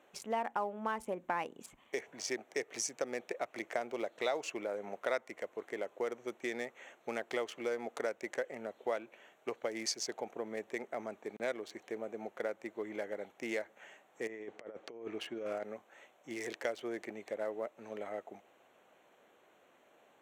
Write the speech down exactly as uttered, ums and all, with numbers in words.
aislar aún más el país. Explícitamente aplicando la cláusula democrática, porque el acuerdo tiene una cláusula democrática en la cual los países se comprometen a mantener los sistemas democráticos y la garantía eh, para todos los ciudadanos, y es el caso de que Nicaragua no las ha cumplido.